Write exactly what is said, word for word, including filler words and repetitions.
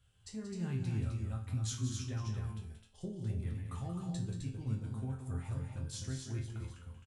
Teary-eyed knocking Scrooge down, holding him, calling to the people in the court for help and a straight waistcoat.